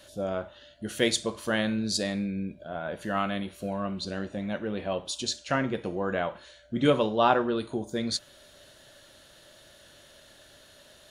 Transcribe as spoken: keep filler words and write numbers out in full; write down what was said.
uh, your Facebook friends, and uh, if you're on any forums and everything, that really helps. Just trying to get the word out. We do have a lot of really cool things.